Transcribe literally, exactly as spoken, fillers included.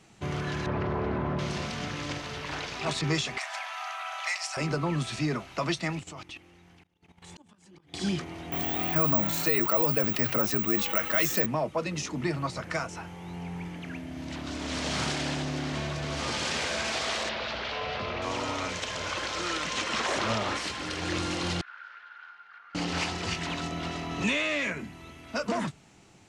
Não se mexa, cara. Eles ainda não nos viram. Talvez tenhamos sorte. O que estão fazendo aqui? Eu não sei. O calor deve ter trazido eles pra cá. Isso é mal. Podem descobrir nossa casa. Neil!